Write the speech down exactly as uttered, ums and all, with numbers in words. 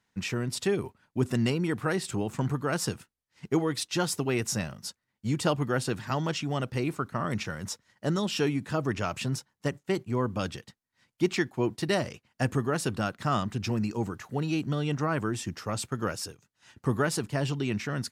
Insurance too, with the Name Your Price tool from Progressive. It works just the way it sounds. You tell Progressive how much you want to pay for car insurance, and they'll show you coverage options that fit your budget. Get your quote today at Progressive dot com to join the over twenty-eight million drivers who trust Progressive. Progressive Casualty Insurance